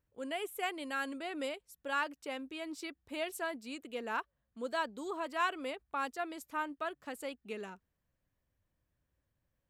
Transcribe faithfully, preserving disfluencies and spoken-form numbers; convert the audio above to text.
उन्नैस सए निनानबे मे स्प्राग चैंपियनशिप फेरसँ जीत गेलाह मुदा दू हजार मे पाँचम स्थान पर खसकि गेलाह।